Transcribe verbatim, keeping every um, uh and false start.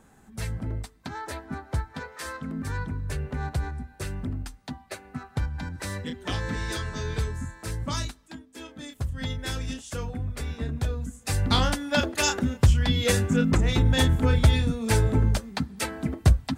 You caught me on the loose, fighting to be free. Now you show me a noose on the cotton tree. Entertainment for you.